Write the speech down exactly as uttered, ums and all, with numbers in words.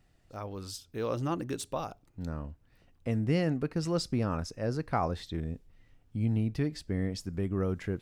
I was, it was not in a good spot. No. And then, because let's be honest, as a college student, you need to experience the big road trips